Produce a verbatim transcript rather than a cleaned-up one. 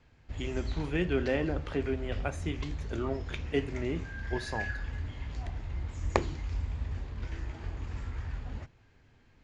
Il ne pouvait de l'aile prévenir assez vite l'oncle Edmé au centre.